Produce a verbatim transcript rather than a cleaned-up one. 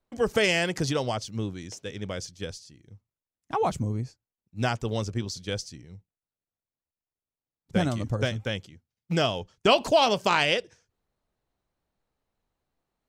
super fan because you don't watch movies that anybody suggests to you. I watch movies. Not the ones that people suggest to you. Depending on the person. Th thank you. No, don't qualify it.